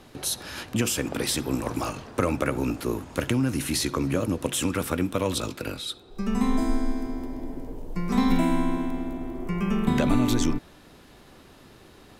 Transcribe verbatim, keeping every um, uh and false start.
Jo sempre he sigut normal, però em pregunto per què un edifici com jo no pot ser un referent per als altres? Demana els ajuts.